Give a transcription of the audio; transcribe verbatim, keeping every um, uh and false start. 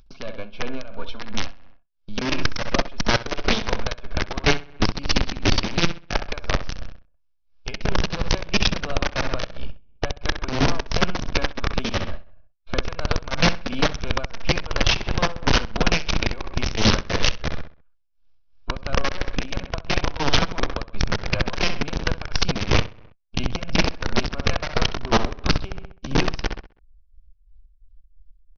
после окончания рабочего дня. Юрий, сославшись на то, что его график работы с десяти до семи, отказался. Этим занялся лично глава компании, так как понимал ценность каждого клиента, хотя на тот момент клиентская база фирмы насчитывала уже более четырех тысяч заказчиков. Во второй раз клиент потребовал живую подпись на договоре вместо факсимиле, и гендиректор, несмотря на то, что был в отпуске, явился